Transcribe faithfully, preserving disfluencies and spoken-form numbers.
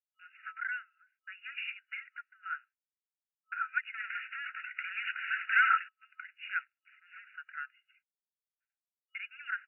Он собрал настоящий дельтаплан. Охваченный восторгом и, конечно, со страхом, он кричал, служил Сократ здесь. Перед ним